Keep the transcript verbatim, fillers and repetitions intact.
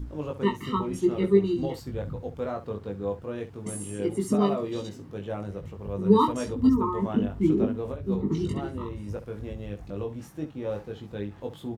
No, można powiedzieć symboliczna, ale Mosul jako operator tego projektu będzie ustalał i on jest odpowiedzialny za przeprowadzenie samego postępowania przetargowego, utrzymanie i zapewnienie logistyki, ale też i tej obsługi